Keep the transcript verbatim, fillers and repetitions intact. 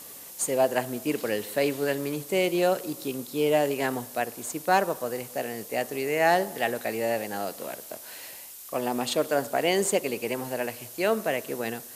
se va a transmitir por el Facebook del Ministerio y quien quiera, digamos, participar va a poder estar en el Teatro Ideal de la localidad de Venado Tuerto. Con la mayor transparencia que le queremos dar a la gestión para que, bueno,